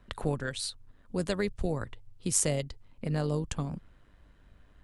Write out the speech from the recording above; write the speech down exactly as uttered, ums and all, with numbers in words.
quarters with a report, he said in a low tone.